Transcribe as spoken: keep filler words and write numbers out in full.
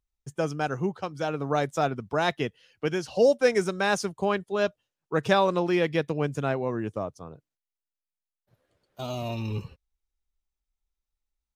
It doesn't matter who comes out of the right side of the bracket, but this whole thing is a massive coin flip. Raquel and Aaliyah get the win tonight. What were your thoughts on it? Um,